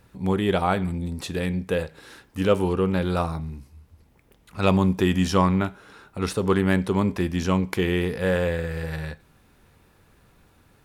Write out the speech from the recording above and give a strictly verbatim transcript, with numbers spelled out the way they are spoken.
morirà in un incidente di lavoro nella alla Montet Dijon, allo stabilimento Montet Dijon, che è